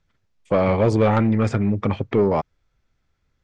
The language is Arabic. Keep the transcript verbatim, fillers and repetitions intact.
فغصب عني مثلا ممكن احطه